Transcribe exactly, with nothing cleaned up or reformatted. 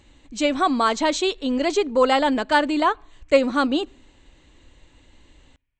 जेव्हा माझ्याशी इंग्रजीत बोलायला नकार दिला तेव्हा मी